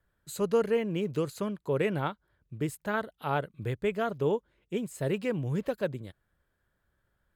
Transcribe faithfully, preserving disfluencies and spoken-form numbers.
ᱥᱚᱫᱚᱨ ᱨᱮ ᱱᱤᱫᱚᱨᱥᱚᱱ ᱠᱚᱨᱮᱱᱟᱜ ᱵᱤᱥᱛᱟᱹᱨ ᱟᱨ ᱵᱷᱮᱯᱮᱜᱟᱨ ᱫᱚ ᱤᱧ ᱥᱟᱹᱨᱤᱜᱮ ᱢᱩᱦᱤᱛ ᱟᱠᱟᱫᱤᱧᱟᱹ ᱾